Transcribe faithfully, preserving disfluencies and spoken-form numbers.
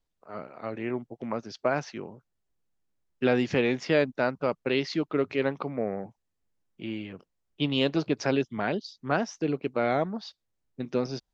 a abrir un poco más despacio. La diferencia en tanto a precio creo que eran como eh, quinientos quetzales más, más de lo que pagábamos. Entonces